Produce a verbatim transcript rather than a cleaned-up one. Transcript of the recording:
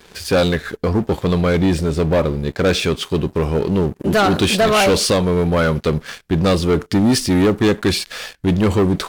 в соціальних групах воно має різне забарвлення. Краще от сходу про, ну, да, уточнити, що саме ми маємо там під назвою активістів. Я б якось від нього відходив.